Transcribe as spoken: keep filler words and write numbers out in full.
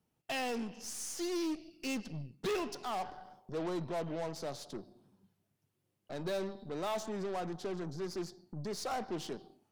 and see it built up the way God wants us to. And then the last reason why the church exists is discipleship.